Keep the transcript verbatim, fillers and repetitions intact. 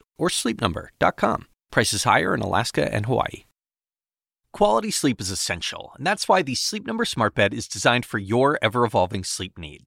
or sleep number dot com. Prices higher in Alaska and Hawaii. Quality sleep is essential, and that's why the Sleep Number Smart Bed is designed for your ever-evolving sleep needs.